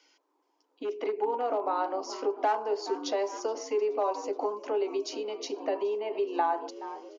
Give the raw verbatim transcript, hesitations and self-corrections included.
Il tribuno romano, sfruttando il successo, si rivolse contro le vicine cittadine e villaggi.